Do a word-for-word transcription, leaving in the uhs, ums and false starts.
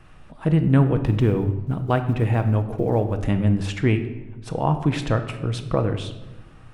I didn't know what to do, not liking to have no quarrel with him in the street, so off we starts for his brother's.